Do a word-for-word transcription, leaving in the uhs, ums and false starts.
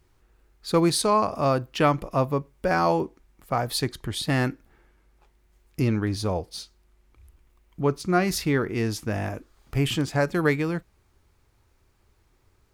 So we saw a jump of about five, six percent in results. What's nice here is that patients had their regular